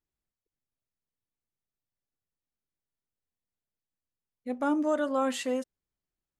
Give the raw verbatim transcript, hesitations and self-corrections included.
Ya ben bu aralar şey